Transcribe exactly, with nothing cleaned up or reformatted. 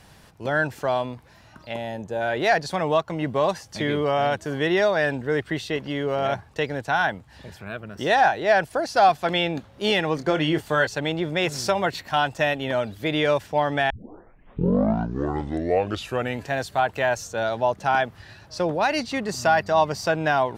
learn from. And uh, yeah, I just want to welcome you both to you. Uh, to the video, and really appreciate you uh, yeah. taking the time. Thanks for having us. Yeah, yeah. And first off, I mean, Ian, we'll go to you first. I mean, you've made so much content, you know, in video format. One of the longest running tennis podcasts uh, of all time. So why did you decide to all of a sudden now